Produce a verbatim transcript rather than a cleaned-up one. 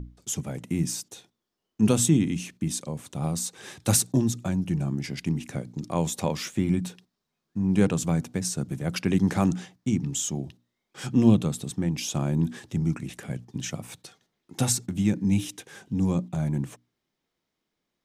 soweit ist. Das sehe ich bis auf das, dass uns ein dynamischer Stimmigkeitenaustausch fehlt, der das weit besser bewerkstelligen kann, ebenso. Nur dass das Menschsein die Möglichkeiten schafft, dass wir nicht nur einen